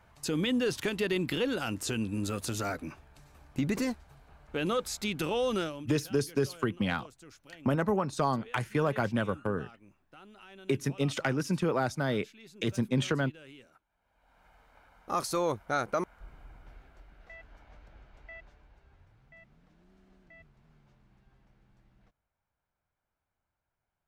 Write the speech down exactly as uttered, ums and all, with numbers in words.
Zumindest könnt ihr den Grill anzünden, sozusagen. Wie bitte? Benutzt die Drohne, um This this this freaked me out. My number one song, I feel like I've never heard. It's an instru- I listened to it last night. It's an instrument. Ach so, ja, dann